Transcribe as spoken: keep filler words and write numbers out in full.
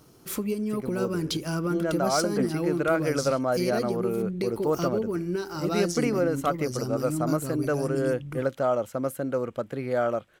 எதிராக எழுதுற மாதிரியான ஒரு ஒரு தோற்றம் வருது. இது எப்படி ஒரு சாத்தியப்படுது? அதாவது சமஸ் என்ற ஒரு எழுத்தாளர், சமஸ் என்ற ஒரு பத்திரிகையாளர்